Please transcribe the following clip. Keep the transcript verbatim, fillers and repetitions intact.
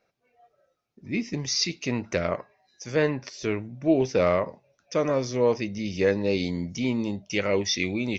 Deg temsikent-a, tban-d tewwurt-a d tanaẓurt i d-igan ayendin n tiɣawsiwin icebḥen.